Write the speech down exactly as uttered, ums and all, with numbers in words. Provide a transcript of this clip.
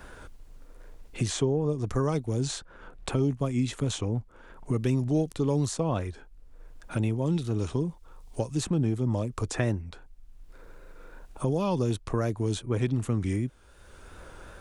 He saw that the piraguas, towed by each vessel, were being warped alongside, and he wondered a little what this manoeuvre might portend. A while those piraguas were hidden from view,